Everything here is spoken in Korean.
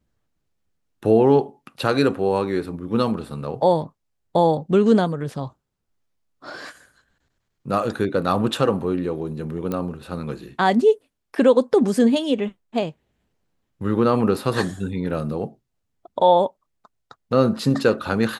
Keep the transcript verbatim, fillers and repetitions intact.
보호, 자기를 보호하기 위해서 물구나무를 쓴다고? 어, 어, 물구나무를 서. 나, 그러니까 나무처럼 보이려고 이제 물구나무를 사는 거지. 아니? 그러고 또 무슨 행위를 해. 물구나무를 사서 무슨 행위를 한다고? 어, 나는 진짜 감이